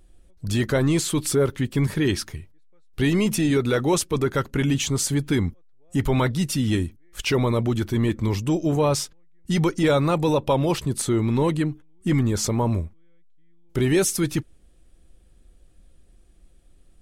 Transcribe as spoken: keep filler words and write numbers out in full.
Диакониссу церкви Кенхрейской. Примите ее для Господа как прилично святым и помогите ей, в чем она будет иметь нужду у вас, ибо и она была помощницею многим и мне самому. Приветствуйте